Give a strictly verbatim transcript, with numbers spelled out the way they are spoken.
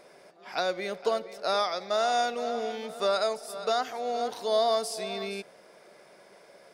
حبطت أعمالهم فأصبحوا خاسرين.